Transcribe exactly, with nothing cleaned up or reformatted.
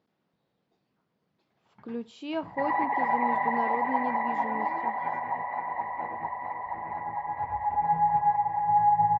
включи охотники за международной недвижимостью